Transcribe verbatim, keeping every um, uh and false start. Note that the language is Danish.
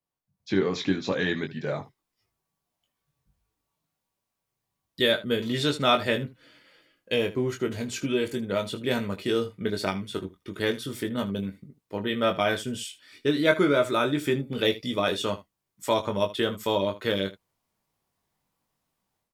til at skille sig af med de der. Ja, men lige så snart han, øh, bueskytten, han skyder efter din ørn, så bliver han markeret med det samme, så du, du kan altid finde ham, men problemet er bare, jeg synes, jeg, jeg kunne i hvert fald aldrig finde den rigtige vej så, for at komme op til ham, for at kan